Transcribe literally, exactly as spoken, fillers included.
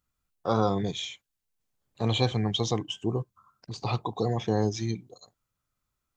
آه ماشي. أنا شايف إن مسلسل الأسطورة يستحق القائمة في هذه